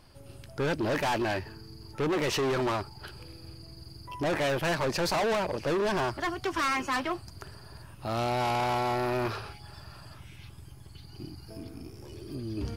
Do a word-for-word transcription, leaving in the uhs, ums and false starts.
Tôi thích nở cành này, tôi mấy cây si không mà. Nở cây thấy hồi xấu xấu á, tí á hả? Đó chú pha sao chú? À...